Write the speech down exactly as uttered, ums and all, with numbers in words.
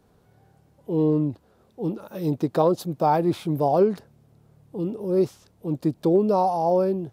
und, und in den ganzen bayerischen Wald und alles und die Donauauen.